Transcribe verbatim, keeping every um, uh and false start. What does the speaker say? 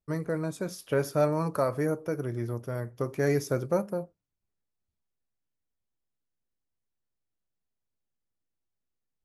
Swimming करने से stress hormone काफी हद तक रिलीज होते हैं, तो क्या ये सच बात है?